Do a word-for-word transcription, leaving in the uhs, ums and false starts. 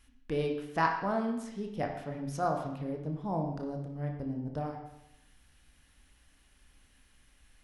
Big fat ones he kept for himself and carried them home to let them ripen in the dark.